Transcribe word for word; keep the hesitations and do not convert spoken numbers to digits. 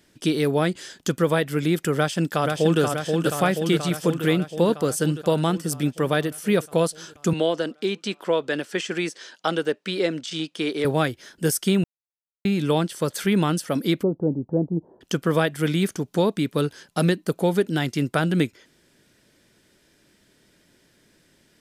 K A Y to provide relief to ration card ration holders. Card, ration the five kilogram food grain per person per month is being provided free of cost to more than eighty crore beneficiaries under the P M G K A Y. The scheme will be launched for three months from April twenty twenty to provide relief to poor people amid the COVID nineteen pandemic.